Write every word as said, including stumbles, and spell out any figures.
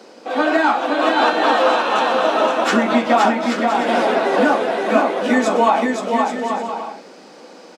Cut it out, cut it out. Creepy guy, creepy guy. No, no, here's why, here's why. Here's why.